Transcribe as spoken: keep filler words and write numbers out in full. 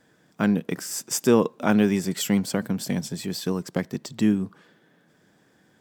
under, ex, still under these extreme circumstances, you're still expected to do